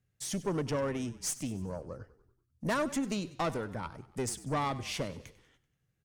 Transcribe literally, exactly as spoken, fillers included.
supermajority steamroller. Now to the other guy, this Rob Schenck.